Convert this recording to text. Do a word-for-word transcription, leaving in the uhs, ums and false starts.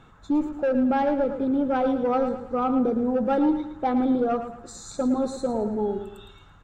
Chief Kombai Wattinivai was from the noble family of Somosomo.